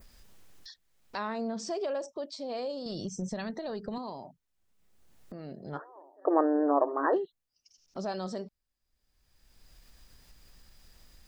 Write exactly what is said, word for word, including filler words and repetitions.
Ay, no sé, yo lo escuché y, y sinceramente lo vi como, mm, no, como normal. O sea, no sentí